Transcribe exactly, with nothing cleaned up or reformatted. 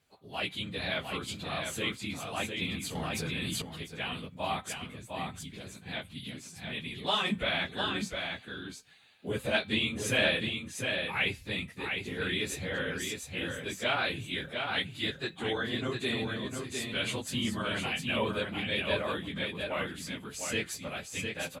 liking to have versatile safeties like Dan Sorensen, and he can kick down in the box because then he doesn't have to use as many linebackers. With that being said, being said, I think that I Darius think that Harris, Darius Harris is the guy here. The guy I get that Dorian O'Daniel is a special teamer, and I know that we made that argument with wide receiver six, but I think that's